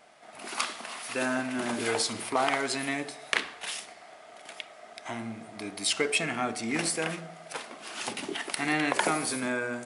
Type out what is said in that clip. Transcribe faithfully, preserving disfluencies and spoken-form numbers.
Then uh, there are some flyers in it and the description how to use them, and then it comes in a